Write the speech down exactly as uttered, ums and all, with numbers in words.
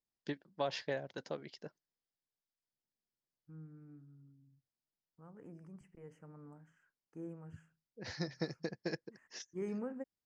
Bir başka yerde tabii ki de. Hmm. Vallahi ilginç bir yaşamın var. Gamer. Gamer ve